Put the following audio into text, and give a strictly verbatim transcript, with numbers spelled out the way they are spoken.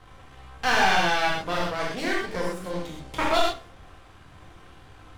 Uh, but right here, because it's going to pop up,